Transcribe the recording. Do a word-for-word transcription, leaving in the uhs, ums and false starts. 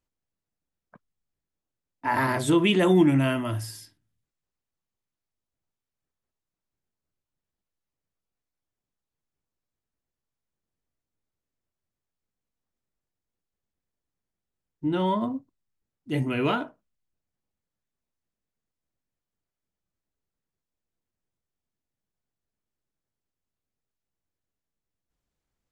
Ah, yo vi la uno nada más. No, ¿es nueva?